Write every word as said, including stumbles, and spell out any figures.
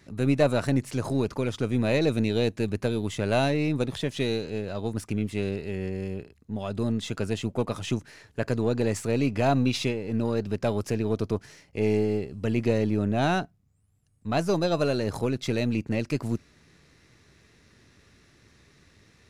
במידה ואכן יצלחו את כל השלבים האלה, ונראה את בית"ר ירושלים, ואני חושב שהרוב מסכימים שמועדון שכזה שהוא כל כך חשוב לכדורגל הישראלי, גם מי שאינו אוהד בית"ר רוצה לראות אותו בליגה העליונה. מה זה אומר אבל על היכולת שלהם להתנהל כקבוצה?